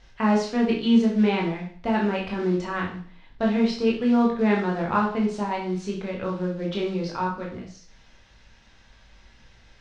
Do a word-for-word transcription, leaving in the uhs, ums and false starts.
As for the ease of manner, that might come in time, but her stately old grandmother often sighed in secret over Virginia's awkwardness.